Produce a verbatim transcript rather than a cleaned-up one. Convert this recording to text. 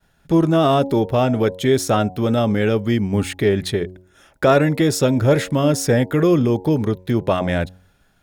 પૂરના આ તોફાન વચ્ચે સાંત્વના મેળવવી મુશ્કેલ છે કારણ કે સંઘર્ષમાં સેંકડો લોકો મૃત્યુ પામ્યા છે.